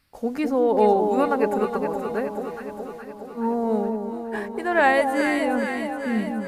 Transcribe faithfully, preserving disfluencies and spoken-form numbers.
거기서 어, 우연하게 들었던 것 같은데? 어, 이 노래 알지? 응.